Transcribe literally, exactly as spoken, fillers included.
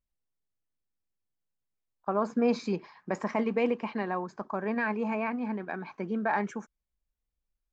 خلاص ماشي، بس خلي بالك احنا لو استقرينا عليها يعني هنبقى محتاجين بقى نشوف